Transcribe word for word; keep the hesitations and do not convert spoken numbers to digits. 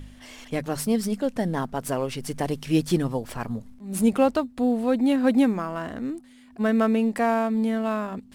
Jak vlastně vznikl ten nápad založit si tady květinovou farmu? Vzniklo to původně hodně malém. Moje maminka měla